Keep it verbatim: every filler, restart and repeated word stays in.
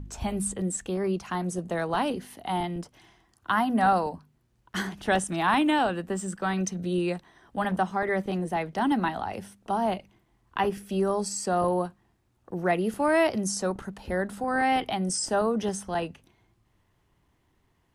tense and scary times of their life. And I know, trust me, I know that this is going to be one of the harder things I've done in my life, but I feel so ready for it and so prepared for it and so just like